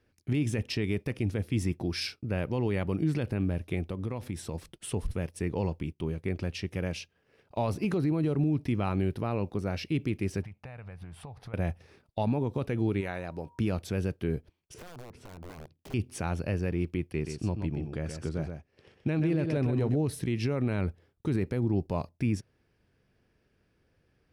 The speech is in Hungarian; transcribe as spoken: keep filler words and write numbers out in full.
Végzettségét tekintve fizikus, de valójában üzletemberként a Graphisoft szoftvercég alapítójaként lett sikeres. Az igazi magyar multivá nőtt vállalkozás építészeti tervező szoftvere a maga kategóriájában piacvezető, kétszázezer építész napi munkaeszköze. Nem véletlen, hogy a Wall Street Journal Közép-Európa tíz